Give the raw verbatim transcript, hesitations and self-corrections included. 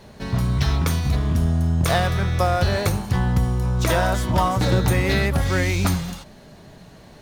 Everybody just wants to be free.